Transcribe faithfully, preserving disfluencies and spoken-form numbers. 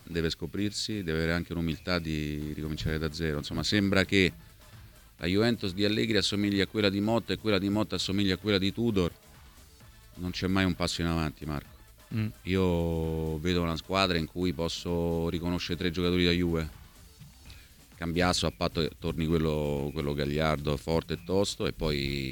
deve scoprirsi, deve avere anche l'umiltà di ricominciare da zero. Insomma, sembra che la Juventus di Allegri assomiglia a quella di Motta e quella di Motta assomiglia a quella di Tudor. Non c'è mai un passo in avanti, Marco. Mm. Io vedo una squadra in cui posso riconoscere tre giocatori da Juve. Cambiasso, a patto che torni quello, quello gagliardo, forte e tosto, e poi